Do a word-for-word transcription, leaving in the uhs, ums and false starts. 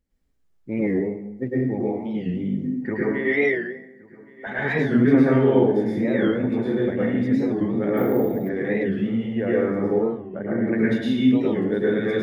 Eh, tipo, y creo que, ay, creo que eso es algo que sí debe haber mucho en el país, en algún lugar, algo como que te den el día, algo, algún ranchito donde debe